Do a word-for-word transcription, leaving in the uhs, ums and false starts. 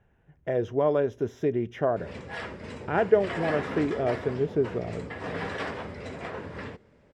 as well as the city charter. I don't want to see us, and this is uh,